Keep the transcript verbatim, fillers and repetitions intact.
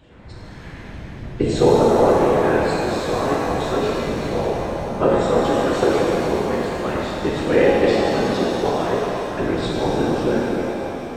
It's sort of like as the side of social control, but it's not just where social control takes place, it's where disciplines apply and respond to them.